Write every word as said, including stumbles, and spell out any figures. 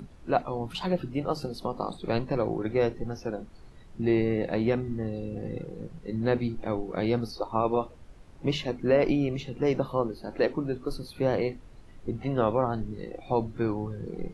لا، هو مفيش حاجه في الدين اصلا اسمها تعصب. يعني انت لو رجعت مثلا لايام النبي او ايام الصحابه مش هتلاقي مش هتلاقي ده خالص. هتلاقي كل القصص فيها ايه؟ الدين عباره عن حب و